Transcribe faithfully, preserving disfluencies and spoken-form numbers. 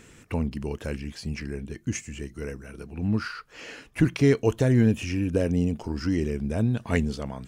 Ton gibi otelcilik zincirlerinde üst düzey görevlerde bulunmuş. Türkiye Otel Yöneticileri Derneği'nin kurucu üyelerinden, aynı zamanda